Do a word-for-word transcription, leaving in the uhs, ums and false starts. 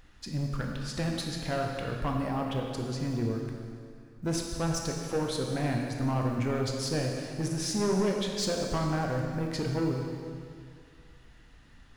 His imprint stamps his character upon the objects of his handiwork. This plastic force of man, as the modern jurists say, is the seal which, set upon matter, makes it holy.